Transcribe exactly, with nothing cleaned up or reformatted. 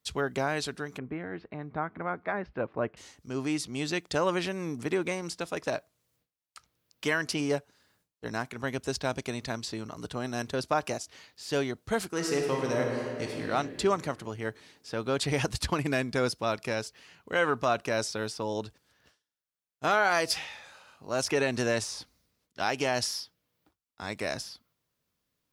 It's where guys are drinking beers and talking about guy stuff like movies, music, television, video games, stuff like that. Guarantee you, they're not going to bring up this topic anytime soon on the twenty-nine Toast Podcast. So you're perfectly safe over there if you're un- too uncomfortable here. So go check out the twenty-nine Toast Podcast, wherever podcasts are sold. All right, let's get into this. I guess. I guess.